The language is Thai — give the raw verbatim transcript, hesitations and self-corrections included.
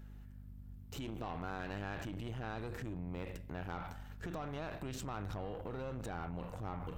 ทีมต่อมานะฮะทีมที่ห้าก็คือเมทนะครับคือตอนนี้กริชมันเขาเริ่มจะหมดความอด